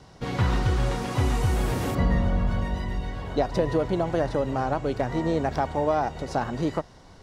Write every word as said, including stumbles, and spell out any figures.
อยากเชิญชวนพี่น้องประชาชนมารับบริการที่นี่นะครับเพราะว่าสถานที่